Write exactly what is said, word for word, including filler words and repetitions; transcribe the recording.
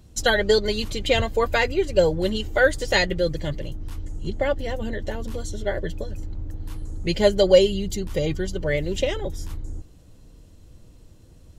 started building a YouTube channel four or five years ago when he first decided to build the company, he'd probably have one hundred thousand plus subscribers plus. Because the way YouTube favors the brand new channels.